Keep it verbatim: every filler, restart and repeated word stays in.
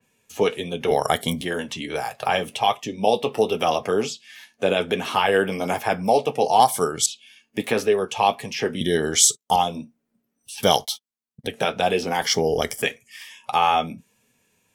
foot in the door. I can guarantee you that. I have talked to multiple developers that have been hired, and then I've had multiple offers because they were top contributors on Svelte. Like that, that is an actual like thing. Um,